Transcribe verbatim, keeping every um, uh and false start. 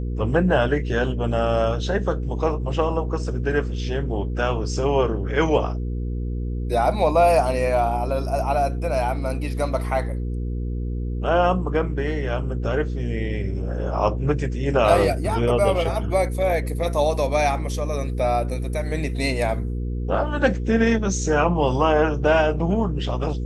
طمني عليك يا قلب، انا شايفك مك- ما شاء الله مكسر الدنيا في الجيم وبتاع وصور واوعى. يا عم والله يعني على على قدنا يا عم، ما نجيش جنبك حاجه. لا يا عم، جنب ايه يا عم؟ انت عارفني عظمتي تقيلة لا على يا, يا عم الرياضة بقى، يا عم بشكل. بقى كفايه كفايه تواضع بقى يا عم، ما شاء الله، ده انت ده انت تعمل مني اتنين يا عم. لا منك كتير ايه بس يا عم، والله ده دهون مش عضلات.